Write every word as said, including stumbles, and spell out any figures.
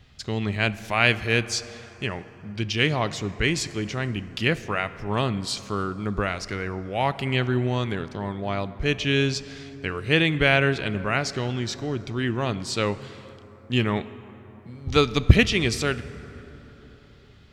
Cisco only had five hits. You know, the Jayhawks were basically trying to gift wrap runs for Nebraska. They were walking everyone. They were throwing wild pitches. They were hitting batters, and Nebraska only scored three runs. So, you know, the the pitching has started